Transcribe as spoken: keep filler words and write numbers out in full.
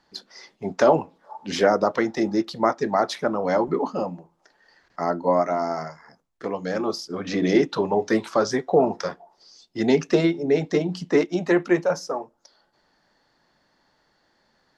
Então, já dá para entender que matemática não é o meu ramo. Agora, pelo menos, o direito não tem que fazer conta. E nem tem, nem tem que ter interpretação.